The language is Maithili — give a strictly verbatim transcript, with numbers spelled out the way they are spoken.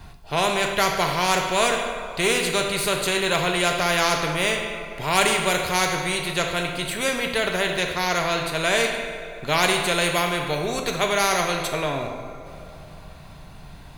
हम एकटा पहाड़ पर तेज गति से चलि रहल यातायात में भारी बरखाक बीच जखन किछुए मीटर धरि देखा रहल छलैक, गाड़ी चलैबा में बहुत घबरा रहल छलहुँ।